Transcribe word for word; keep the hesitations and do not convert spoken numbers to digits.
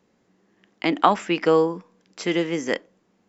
and off we go to the visit